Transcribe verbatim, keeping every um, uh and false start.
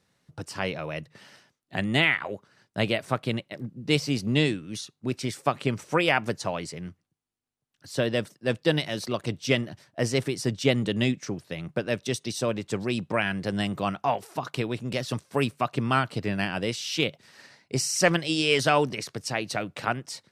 potato head. And now they get fucking, this is news, which is fucking free advertising. So they've they've done it as like a gen, as if it's a gender neutral thing, but they've just decided to rebrand and then gone, oh, fuck it, we can get some free fucking marketing out of this shit. It's seventy years old, this potato cunt.